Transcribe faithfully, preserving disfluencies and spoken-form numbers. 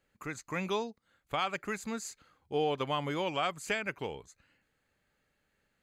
Kris Kringle, Father Christmas, or the one we all love, Santa Claus.